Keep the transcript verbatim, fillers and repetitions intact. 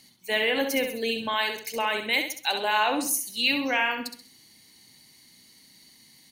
The relatively mild climate allows year-round